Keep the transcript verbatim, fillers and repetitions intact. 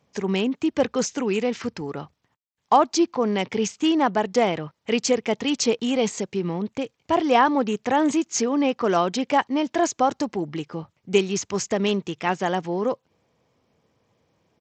Strumenti per costruire il futuro. Oggi con Cristina Bargero, ricercatrice I R E S Piemonte, parliamo di transizione ecologica nel trasporto pubblico, degli spostamenti casa-lavoro